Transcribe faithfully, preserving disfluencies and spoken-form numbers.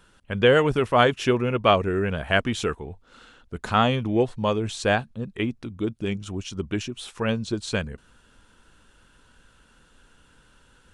And there, with her five children about her in a happy circle, the kind wolf-mother sat and ate the good things which the bishop's friends had sent him.